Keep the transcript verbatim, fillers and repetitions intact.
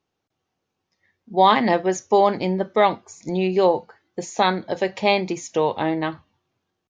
Weiner was born in the Bronx, New York, the son of a candy store owner.